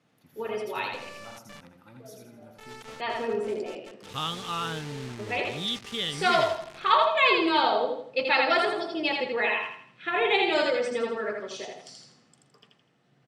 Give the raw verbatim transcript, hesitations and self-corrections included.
What is y? That's when we say negative. Okay? So, how did I know, if I wasn't looking at the graph, how did I know there was no vertical shift?